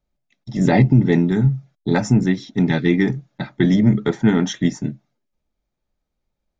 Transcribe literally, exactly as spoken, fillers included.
Die Seitenwände lassen sich in der Regel nach Belieben öffnen und schließen.